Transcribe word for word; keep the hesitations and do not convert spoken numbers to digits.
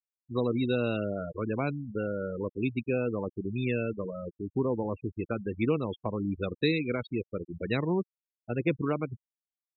de la vida rellevant de la política, de l'economia, de la cultura o de la societat de Girona. Els parla Lluís Arter, gràcies per acompanyar-nos en aquest programa